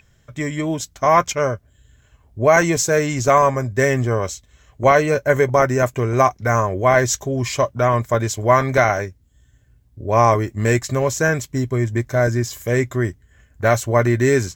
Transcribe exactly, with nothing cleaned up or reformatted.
You use torture. Why you say he's armed and dangerous? Why you, everybody have to lock down? Why school shut down for this one guy? Wow, it makes no sense, people. It's because it's fakery. That's what it is.